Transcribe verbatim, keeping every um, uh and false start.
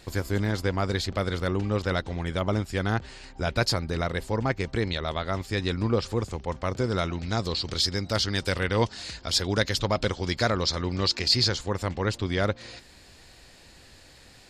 Asociaciones de madres y padres de alumnos de la Comunidad Valenciana la tachan de la reforma que premia la vagancia y el nulo esfuerzo por parte del alumnado. Su presidenta, Sonia Terrero, asegura que esto va a perjudicar a los alumnos que sí se esfuerzan por estudiar.